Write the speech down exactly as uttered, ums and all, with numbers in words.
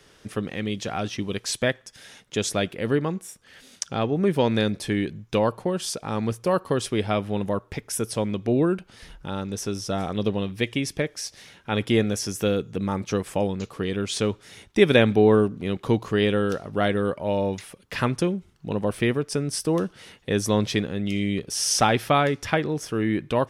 from Image as you would expect, just like every month. Uh, we'll move on then to Dark Horse. Um, with Dark Horse, we have one of our picks that's on the board, and this is uh, another one of Vicky's picks. And again, this is the the mantra of following the creators. So David Embor, you know, co-creator, writer of Kanto, one of our favorites in store, is launching a new sci-fi title through Dark